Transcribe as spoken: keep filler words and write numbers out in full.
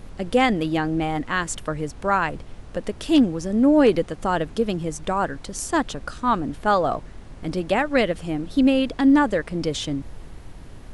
Again the young man asked for his bride, but the king was annoyed at the thought of giving his daughter to such a common fellow, and to get rid of him he made another condition.